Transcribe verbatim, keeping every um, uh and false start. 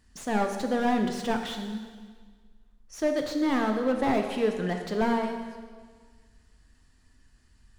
themselves to their own destruction, so that now there were very few of them left alive.